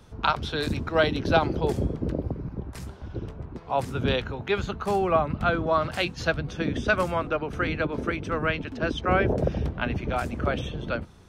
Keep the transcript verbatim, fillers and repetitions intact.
Absolutely great example of the vehicle. Give us a call on oh one eight seven two, seven one three three three three to arrange a test drive, and if you got any questions, don't